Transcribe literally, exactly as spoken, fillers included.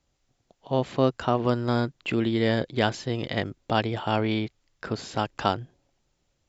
Orfeur Cavenagh Juliana Yasin and Bilahari Kausikan